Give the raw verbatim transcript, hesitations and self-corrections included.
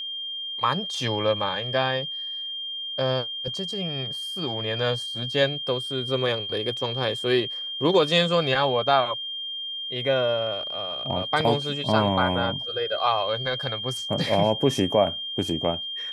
蛮久了嘛，应该呃接近四五年的时间都是这么样的一个状态。所以如果今天说你要我到一个呃哦，呃办超，公室去上班啊嗯，之类的啊，那可能不是。哦哦，不习惯，不习惯。